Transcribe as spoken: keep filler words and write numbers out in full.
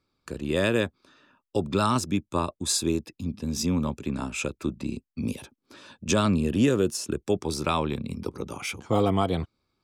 kariere, ob glasbi pa v svet intenzivno prinaša tudi mir. Đani Rijavec, lepo pozdravljen in dobrodošel. Hvala, Marjan.